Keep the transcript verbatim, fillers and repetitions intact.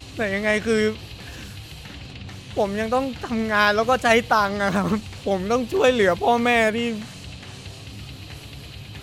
แต่ยังไงคือผมยังต้องทำงานแล้วก็ใช้ตังค์อะครับผมต้องช่วยเหลือพ่อแม่ที่